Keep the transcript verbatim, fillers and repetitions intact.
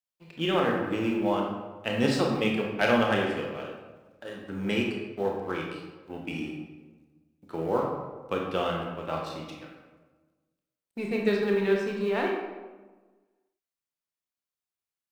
You know what I really want? And this will make I don't know how you feel about it. Uh, the make or break will be gore, but done without C G I. You think there's gonna be no C G I?